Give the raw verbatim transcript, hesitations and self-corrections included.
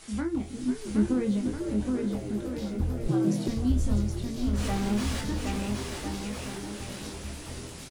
Vernon, encouraging, encouraging, encouraging. Mister Nisa, Mister Nisa.